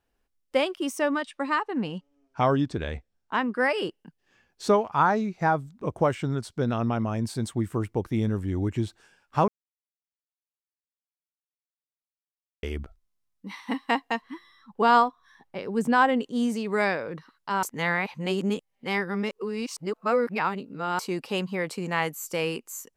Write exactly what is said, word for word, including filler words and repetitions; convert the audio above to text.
Thank you so much for having me. How are you today? I'm great. So I have a question that's been on my mind since we first booked the interview, which is how Abe. Well, it was not an easy road. Uh, who came here to the United States